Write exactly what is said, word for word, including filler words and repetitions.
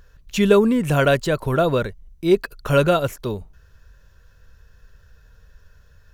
चिलौनी झाडाच्या खोडावर एक खळगा असतो.